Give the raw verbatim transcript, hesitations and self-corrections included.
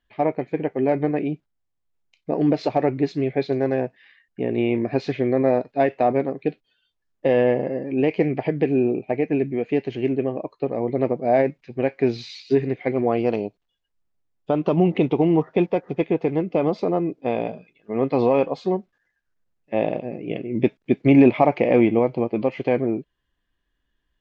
الحركه الفكره كلها ان انا ايه، بقوم بس احرك جسمي بحيث ان انا يعني ما احسش ان انا قاعد تعبان او كده. آه لكن بحب الحاجات اللي بيبقى فيها تشغيل دماغ اكتر، او ان انا ببقى قاعد مركز ذهني في حاجه معينه يعني. فانت ممكن تكون مشكلتك في فكره ان انت مثلا آه يعني من وانت صغير اصلا آه يعني بت- بتميل للحركه قوي، اللي هو انت ما تقدرش تعمل